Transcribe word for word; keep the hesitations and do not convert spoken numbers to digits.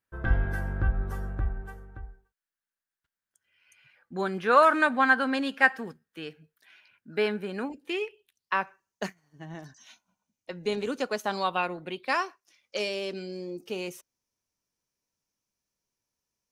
Buongiorno e buona domenica a tutti. Benvenuti a benvenuti a questa nuova rubrica, ehm, che